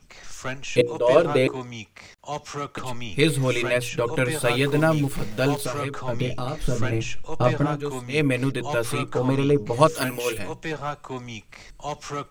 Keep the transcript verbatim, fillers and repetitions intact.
इंदौर देख his holiness doctor Syedna Mufaddal Sahib ਅਤੇ ਆਪ ਸਭ ਨੇ ਆਪਣਾ ਜੋ ਇਹ ਮੈਨੂੰ ਦਿੱਤਾ ਸੀ ਉਹ ਮੇਰੇ ਲਈ ਬਹੁਤ ਅਨਮੋਲ ਹੈ।